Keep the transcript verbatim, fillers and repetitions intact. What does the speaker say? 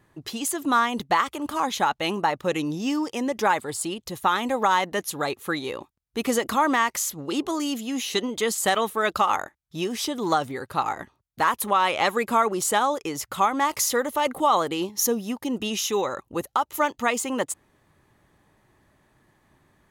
Peace of mind back in car shopping by putting you in the driver's seat to find a ride that's right for you. Because at CarMax, we believe you shouldn't just settle for a car. You should love your car. That's why every car we sell is CarMax certified quality, so you can be sure with upfront pricing that's...